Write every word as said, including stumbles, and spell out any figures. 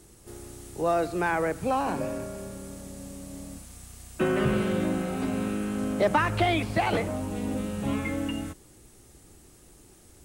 was my reply. If I can't sell it,